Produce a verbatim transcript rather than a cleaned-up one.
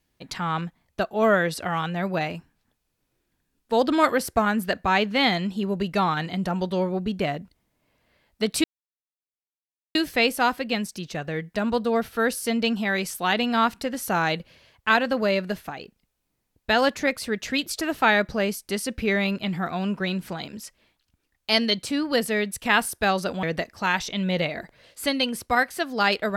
Tom, the Aurors are on their way. Voldemort responds that by then he will be gone and Dumbledore will be dead. The two face off against each other, Dumbledore first sending Harry sliding off to the side, out of the way of the fight. Bellatrix retreats to the fireplace, disappearing in her own green flames. And the two wizards cast spells at one another that clash in midair, sending sparks of light around